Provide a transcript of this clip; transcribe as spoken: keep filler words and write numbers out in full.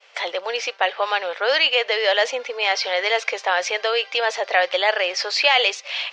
El alcalde municipal Juan Manuel Rodríguez debido a las intimidaciones de las que estaban siendo víctimas a través de las redes sociales.